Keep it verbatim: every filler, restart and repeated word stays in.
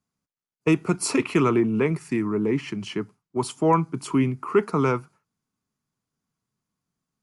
A particularly lengthy relationship was formed between Krikalev